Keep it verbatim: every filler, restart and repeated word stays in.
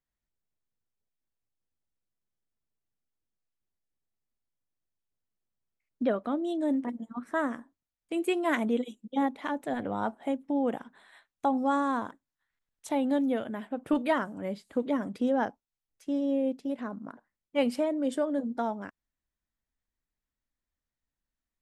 เดี๋ยวก็มีเงินไปแล้วค่ะจริงๆงานอดิเรกเนี่ยถ้าเกิดว่าให้พูดอะต้องว่าใช้เงินเยอะนะแบบทุกอย่างเลยทุกอย่างที่แบบที่ที่ทำอะอย่างเช่นมีช่วงหนึ่งตองอะ